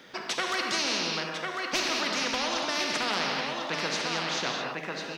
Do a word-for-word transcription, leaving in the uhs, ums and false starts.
to redeem. He could redeem all of mankind because he himself, because he